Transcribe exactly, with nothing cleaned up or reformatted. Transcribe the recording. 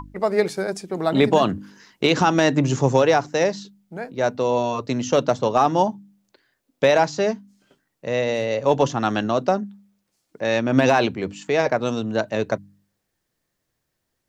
Είπα, διέλυσε έτσι τον πλανήτη. Λοιπόν, ναι. είχαμε την ψηφοφορία χθες ναι. για το, την ισότητα στο γάμο. Πέρασε ε, όπως αναμενόταν, ε, με μεγάλη πλειοψηφία, εκατόν εβδομήντα